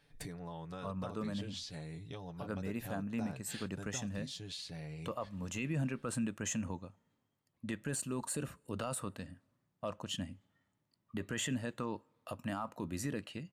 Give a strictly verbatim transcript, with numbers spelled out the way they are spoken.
और मर्दों में नहीं। अगर मेरी फैमिली में किसी को डिप्रेशन है तो अब मुझे भी हंड्रेड परसेंट डिप्रेशन होगा। डिप्रेस लोग सिर्फ उदास होते हैं और कुछ नहीं। डिप्रेशन है तो अपने आप को बिजी रखिए